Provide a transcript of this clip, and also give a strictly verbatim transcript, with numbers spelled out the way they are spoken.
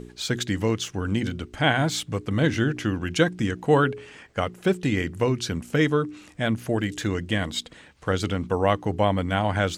sixty votes were needed to pass, but the measure to reject the accord got fifty-eight votes in favor and forty-two against. President Barack Obama now has